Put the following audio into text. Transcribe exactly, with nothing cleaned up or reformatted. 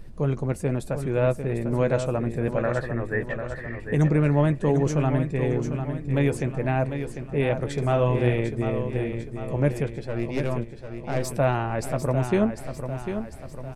con el comercio de nuestra ciudad eh, no era solamente de palabras, sino de hechos. En un primer momento hubo solamente un medio centenar eh, aproximado de, de, de comercios que se adhirieron a esta, a esta promoción.